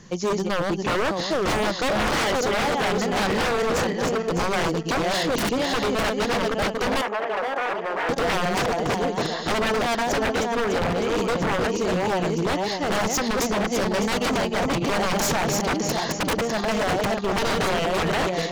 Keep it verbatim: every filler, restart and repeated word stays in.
ചെയ്ത് നോക്കിക്കോളൂ. നമുക്ക് ആഴ്ചയിൽ തന്നെ നല്ല ഒരു റിസൾട്ട് കിട്ടുന്നതായിരിക്കും. ഇതിന് മുടികളൊക്കെ നമുക്ക് അതുകൊണ്ടാണ് സമയത്തുള്ളിൽ ഇത് ഫോളോ ചെയ്യുകയാണെങ്കിൽ കുറച്ച് മുടി നമുക്ക് ചെല്ലുന്നതായി കണ്ടിരിക്കാനായിട്ട് സാധിക്കും. ഇത് നമ്മുടെ ഹെയർ